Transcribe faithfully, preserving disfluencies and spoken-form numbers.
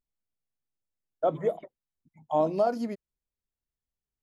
Ya bir anlar gibi